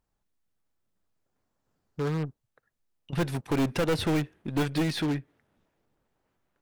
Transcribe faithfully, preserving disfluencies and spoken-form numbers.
Non, non. En fait, vous prenez une Tana souris, une œuf de souris.